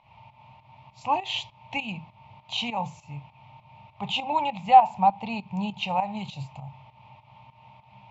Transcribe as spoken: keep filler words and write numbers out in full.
Слышь ты, Челси, почему нельзя смотреть нечеловечество?